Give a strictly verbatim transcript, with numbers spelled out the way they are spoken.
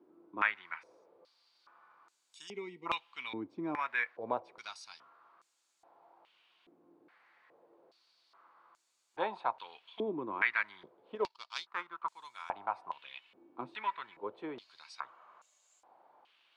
参ります。黄色いブロックの内側でお待ちください。電車とホームの間に広く空いているところがありますので、足元にご注意ください。